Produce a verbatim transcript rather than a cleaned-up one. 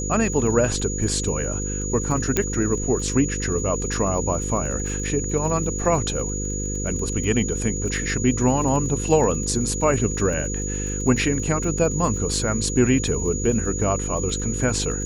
Unable to rest at Pistoia, where contradictory reports reached her about the trial by fire, she had gone on to Prato, and was beginning to think that she should be drawn on to Florence in spite of dread, when she encountered that monk of San Spirito who had been her godfather's confessor.